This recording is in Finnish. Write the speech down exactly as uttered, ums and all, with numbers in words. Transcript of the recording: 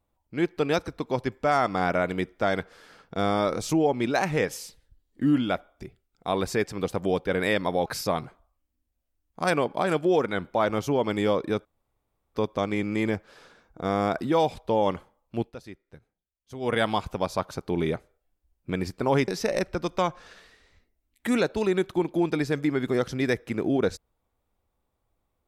Nyt on jatkettu kohti päämäärää, nimittäin äh, Suomi lähes yllätti alle seitsemäntoistavuotiaiden E M-avauksessaan. Aino, Aino Vuorinen painoi Suomen jo, jo, tota, niin, niin, äh, johtoon, mutta sitten suuri ja mahtava Saksa tuli ja meni sitten ohi. Se, että tota, kyllä tuli nyt, kun kuuntelin sen viime viikon jakson itsekin uudestaan,